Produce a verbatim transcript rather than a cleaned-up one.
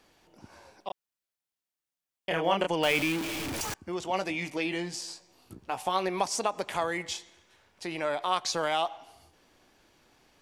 and a wonderful lady who was one of the youth leaders. And I finally mustered up the courage to, you know, ask her out.